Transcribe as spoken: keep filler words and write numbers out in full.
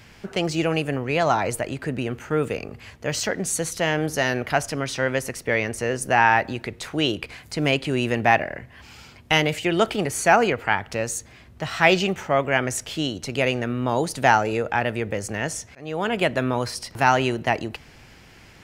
Things you don't even realize that you could be improving. There are certain systems and customer service experiences that you could tweak to make you even better. And if you're looking to sell your practice, the hygiene program is key to getting the most value out of your business, and you want to get the most value that you can.